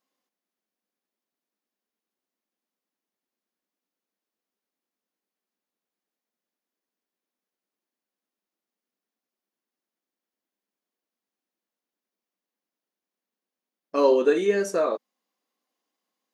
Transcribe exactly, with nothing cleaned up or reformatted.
呃，我的 E S L